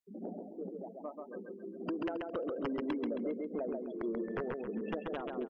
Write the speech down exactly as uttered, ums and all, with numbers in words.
We've now got the living in this place to check out